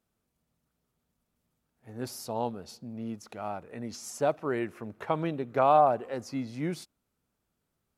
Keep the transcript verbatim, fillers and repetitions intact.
And this psalmist needs God, and he's separated from coming to God as he's used to.